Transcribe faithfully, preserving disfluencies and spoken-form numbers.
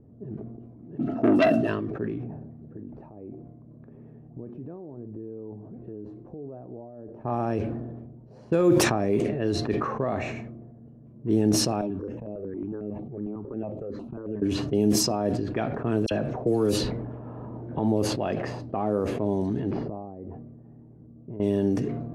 and, and pull that down pretty, pretty tight. What you don't want to do is pull that wire tie so tight as to crush the inside of the feather. You know, when you open up those feathers, the insides has got kind of that porous, almost like styrofoam inside. And